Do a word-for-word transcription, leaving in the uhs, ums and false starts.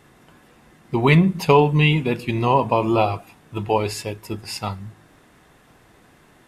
"The wind told me that you know about love," the boy said to the sun.